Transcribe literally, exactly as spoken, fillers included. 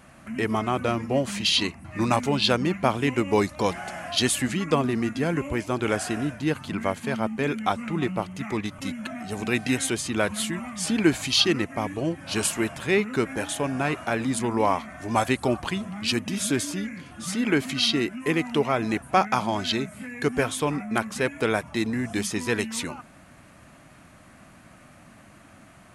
émanant d'un bon fichier. Nous n'avons jamais parlé de boycott. J'ai suivi dans les médias le président de la C E N I dire qu'il va faire appel à tous les partis politiques. Je voudrais dire ceci là-dessus. Si le fichier n'est pas bon, je souhaiterais que personne n'aille à l'isoloir. Vous m'avez compris? Je dis ceci, si le fichier électoral n'est pas arrangé, que personne n'accepte la tenue de ces élections.